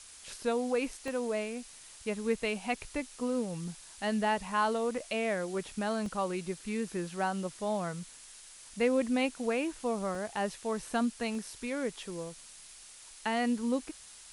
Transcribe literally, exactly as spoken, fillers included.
so wasted away, yet with a hectic gloom, and that hallowed air which melancholy diffuses round the form, they would make way for her as for something spiritual, and look